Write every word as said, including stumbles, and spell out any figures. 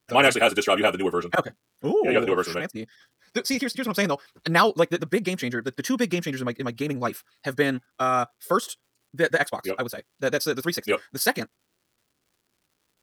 Mine actually has a disc drive. You have the newer version. Okay. Ooh, yeah, you have the newer version. Right? See, here's, here's what I'm saying, though. Now, like, the, the big game changer, the, the two big game changers in my, in my gaming life have been, uh, first, the, the Xbox, yep. I would say. That, that's the, the three sixty. Yep. The second